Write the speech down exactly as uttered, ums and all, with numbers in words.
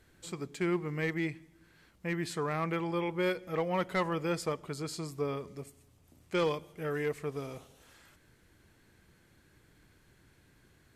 to the tube and maybe maybe surround it a little bit. I don't want to cover this up because this is the, the fill-up area for the